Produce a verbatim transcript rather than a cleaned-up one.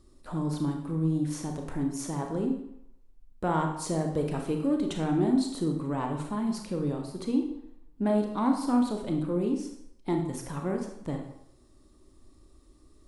"Cause my grief," said the prince sadly. But uh, Becafico, determined to gratify his curiosity, made all sorts of inquiries and discovered that